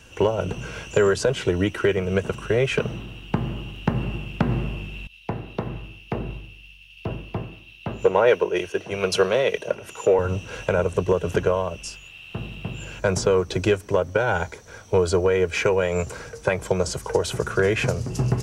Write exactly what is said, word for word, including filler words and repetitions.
blood. They were essentially recreating the myth of creation. The Maya believed that humans were made out of corn and out of the blood of the gods. And so to give blood back was a way of showing thankfulness, of course, for creation.